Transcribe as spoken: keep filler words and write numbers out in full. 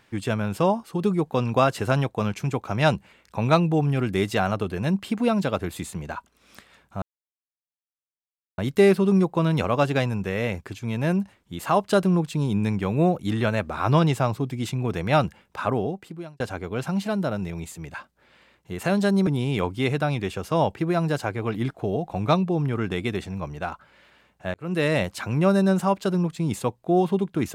유지하면서 소득 요건과 재산 요건을 충족하면 건강보험료를 내지 않아도 되는 피부양자가 될 수 있습니다. 이때의 소득 요건은 여러 가지가 있는데 그중에는 이 사업자 등록증이 있는 경우 일 년에 만 원 이상 소득이 신고되면 바로 피부양자 자격을 상실한다는 내용이 있습니다. 사연자님이 여기에 해당이 되셔서 피부양자 자격을 잃고 건강보험료를 내게 되시는 겁니다. 그런데 작년에는 사업자 등록증이 있었고 소득도 있었고